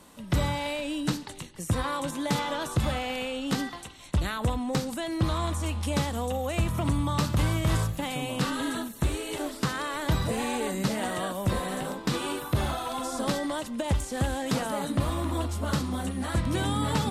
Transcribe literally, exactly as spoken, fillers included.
Day, 'cause I was led astray. Now I'm moving on to get away from all this pain. I feel, I feel better than before. So much better, yeah. There's no more drama, not no.